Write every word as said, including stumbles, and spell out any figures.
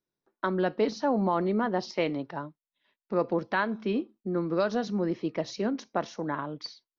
Amb la peça homònima de Sèneca, però portant-hi nombroses modificacions personals.